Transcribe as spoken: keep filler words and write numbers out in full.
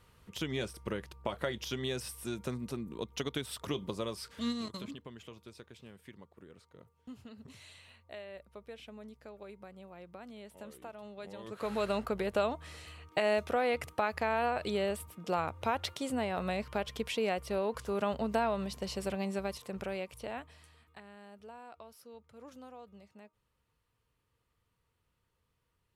czym jest projekt Paka i czym jest ten, ten, od czego to jest skrót, bo zaraz mm. ktoś nie pomyślał, że to jest jakaś, nie wiem, firma kurierska. Po pierwsze, Monika Łojba, nie Łajba, nie jestem Oj. starą łodzią, Och. tylko młodą kobietą. Projekt Paka jest dla paczki znajomych, paczki przyjaciół, którą udało, myślę, się zorganizować w tym projekcie, dla osób różnorodnych, na